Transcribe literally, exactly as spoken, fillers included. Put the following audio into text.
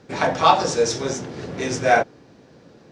The hypothesis was is that